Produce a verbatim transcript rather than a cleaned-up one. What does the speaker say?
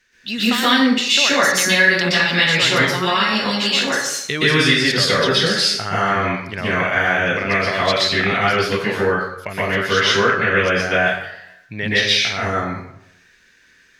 You, you fund shorts, narrative and documentary shorts. Why only shorts? It was, it was easy to start with shorts. Um, you know, you know at, when I was a college student, I was looking for funding for a short, and I realized that niche um,